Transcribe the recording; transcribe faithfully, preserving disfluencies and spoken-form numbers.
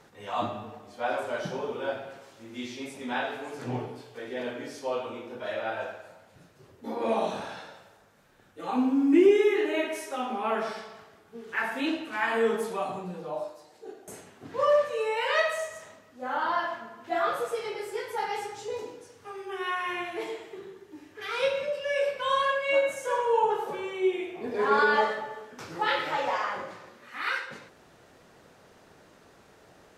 Ja, es war doch mal schon, oder? Wie die schönste Mädel von uns hat, bei der Quizwahl, wo ich dabei war. Boah! Ja, mir letzter Marsch! Ein Februar zweihundertacht. Und jetzt? Ja, wie haben Sie sich denn bis jetzt so geschminkt? Oh nein! Eigentlich gar nicht so viel! Ja, kein Kajal.